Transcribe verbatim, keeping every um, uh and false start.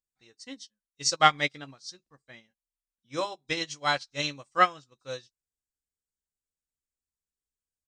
the attention. It's about making them a super fan. You'll binge watch Game of Thrones because